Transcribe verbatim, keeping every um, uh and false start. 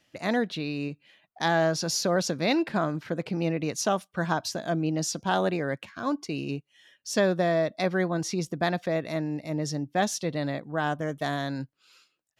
energy as a source of income for the community itself, perhaps a municipality or a county, so that everyone sees the benefit and, and is invested in it rather than